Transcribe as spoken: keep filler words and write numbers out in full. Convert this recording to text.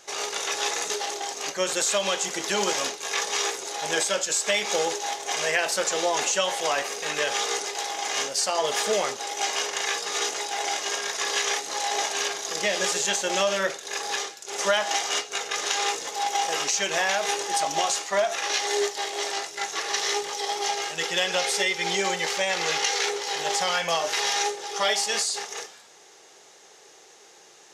because there's so much you could do with them, and they're such a staple, and they have such a long shelf life in the, in the solid form. Again, this is just another prep that you should have. It's a must prep, and it can end up saving you and your family in a time of crisis